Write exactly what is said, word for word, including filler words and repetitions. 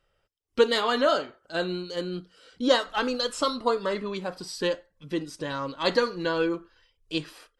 But now I know. And, and yeah, I mean, at some point maybe we have to sit Vince down. I don't know if